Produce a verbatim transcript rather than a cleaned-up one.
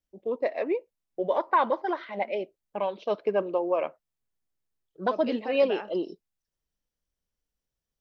وتوتة قوي، وبقطع بصلة حلقات ترانشات كده مدورة. طب باخد ايه اللي هي الفرق ال... بقى؟ ال...